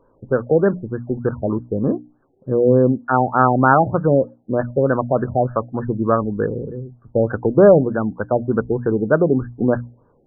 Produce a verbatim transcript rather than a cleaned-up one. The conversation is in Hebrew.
יותר קודם, שזה סוג של חלוץ שני. המערך הזה מאפשר למכבי חיפה, כמו שדיברנו בפרק הקודם, וגם כתבתי בטור שלי בדאבל, הוא